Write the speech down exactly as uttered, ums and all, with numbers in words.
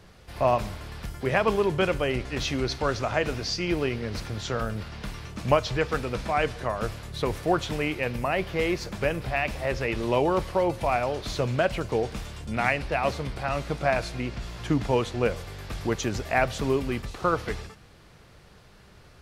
Um, we have a little bit of a issue as far as the height of the ceiling is concerned, much different than the five car. So fortunately, in my case, Venpac has a lower profile, symmetrical, nine thousand pound capacity two-post lift, which is absolutely perfect